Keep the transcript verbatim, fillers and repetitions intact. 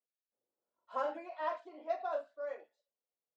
Hungry Action Hippo Fruit.